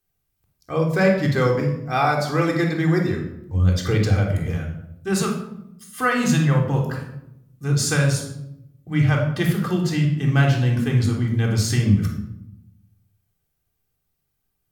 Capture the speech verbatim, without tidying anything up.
Oh, thank you, Toby. Uh, it's really good to be with you. Well, it's great to have you here. There's a phrase in your book that says, we have difficulty imagining things that we've never seen before.